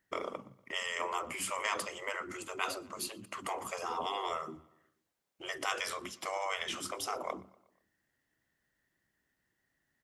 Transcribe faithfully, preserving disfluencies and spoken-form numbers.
Euh, et on a pu sauver, entre guillemets, le plus de personnes possible, tout en préservant euh, l'état des hôpitaux et les choses comme ça, quoi.